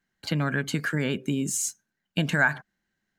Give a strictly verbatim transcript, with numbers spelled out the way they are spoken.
in order to create these interactive